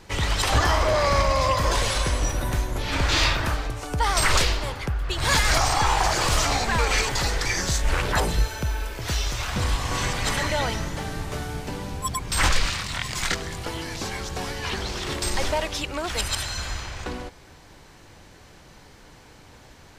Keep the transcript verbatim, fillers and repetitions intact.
Better keep moving.